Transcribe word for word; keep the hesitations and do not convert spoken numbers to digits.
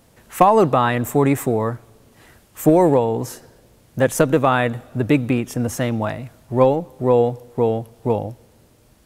Followed by, in forty-four, four rolls that subdivide the big beats in the same way. Roll, roll, roll, roll.